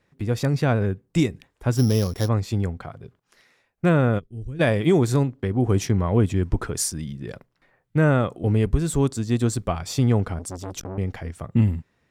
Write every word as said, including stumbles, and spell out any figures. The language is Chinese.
比较乡下的店，它是没有开放信用卡的。那我回来，因为我是从北部回去嘛，我也觉得不可思议这样。那我们也不是说直接就是把信用卡直接全面开放，嗯，